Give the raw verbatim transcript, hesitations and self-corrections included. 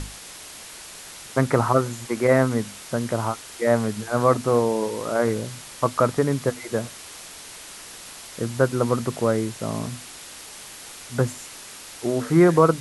بنك الحظ جامد، بنك الحظ جامد انا برضو. ايوه فكرتني انت بيه ده. البدلة برضو كويس اه. بس وفي برضو